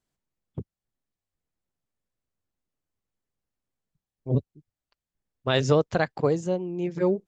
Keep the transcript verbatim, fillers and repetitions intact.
O- Mas outra coisa nível